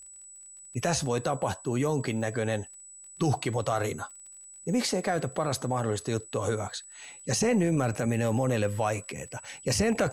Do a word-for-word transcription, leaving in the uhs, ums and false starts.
niin tässä voi tapahtua jonkinnäköinen tuhkimotarina. Niin miksi ei käytä parasta mahdollista juttua hyväksi? Ja sen ymmärtäminen on monelle vaikeaa. Ja sen takia